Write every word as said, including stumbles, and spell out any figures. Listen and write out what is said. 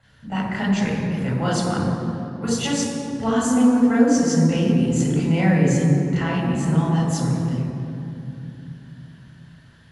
That country, if it was one, was just blossoming with roses and babies and canaries and tidies and all that sort of thing.